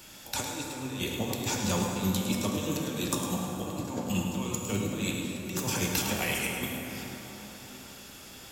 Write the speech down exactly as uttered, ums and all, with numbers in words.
睇呢種嘢，我朋友願意咁樣同你講，我呢個唔對準備，呢個係太危險。